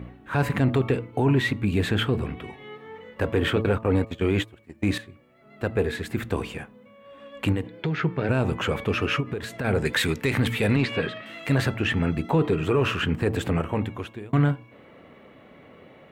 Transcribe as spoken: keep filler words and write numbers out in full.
Χάθηκαν τότε όλες οι πηγές εσόδων του. Τα περισσότερα χρόνια της ζωής του στη Δύση τα πέρασε στη φτώχεια. Και είναι τόσο παράδοξο αυτός ο σούπερ στάρ δεξιοτέχνης πιανίστας και ένας από τους σημαντικότερους Ρώσους συνθέτες των αρχών του εικοστού αιώνα